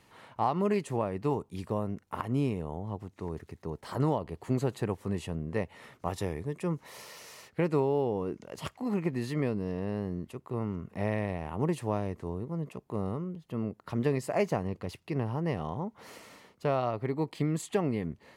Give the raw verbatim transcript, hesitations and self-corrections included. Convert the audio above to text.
아무리 좋아해도 이건 아니에요 하고 또 이렇게 또 단호하게 궁서체로 보내주셨는데 맞아요. 이건 좀 그래도 자꾸 그렇게 늦으면은 조금 에 아무리 좋아해도 이거는 조금 좀 감정이 쌓이지 않을까 싶기는 하네요. 자, 그리고 김수정님,